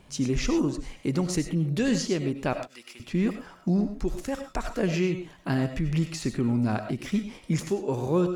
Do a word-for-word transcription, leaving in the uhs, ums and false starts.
les choses. Et donc c'est une deuxième étape d'écriture où pour faire partager à un public ce que l'on a écrit, il faut retranscrire.